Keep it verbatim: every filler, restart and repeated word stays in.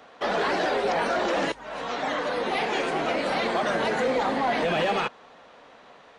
要买要买。